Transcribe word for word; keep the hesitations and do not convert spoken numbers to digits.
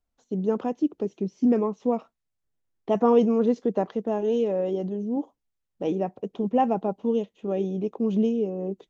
c'est bien pratique parce que si même un soir, t'as pas envie de manger ce que t'as préparé euh, il y a deux jours, bah, il va, ton plat va pas pourrir, tu vois. Il est congelé, euh, que